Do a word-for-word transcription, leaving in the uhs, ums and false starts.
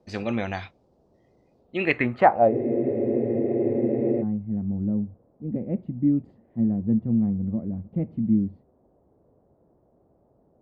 giống con mèo nào. Những cái tình trạng ấy hay là màu lông, những cái attributes hay là dân trong ngành còn gọi là cattributes